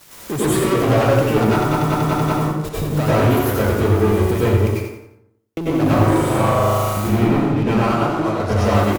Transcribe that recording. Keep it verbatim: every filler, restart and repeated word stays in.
उसके भारत की तारीफ करते हुए लिखते हैं